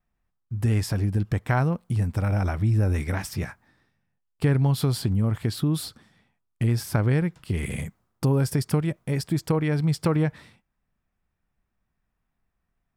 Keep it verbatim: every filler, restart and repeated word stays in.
de salir del pecado y entrar a la vida de gracia. Qué hermoso, Señor Jesús, es saber que toda esta historia es tu historia, es mi historia.